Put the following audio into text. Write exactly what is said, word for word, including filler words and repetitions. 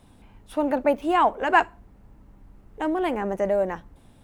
ชวนกันไปเที่ยวแล้วแบบแล้วเมื่อไหร่งานมันจะเดินอะ